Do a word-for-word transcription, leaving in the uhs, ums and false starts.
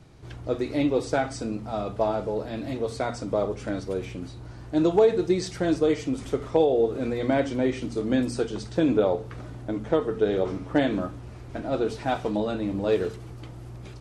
of the Anglo-Saxon uh, Bible and Anglo-Saxon Bible translations. And the way that these translations took hold in the imaginations of men such as Tyndale and Coverdale and Cranmer and others half a millennium later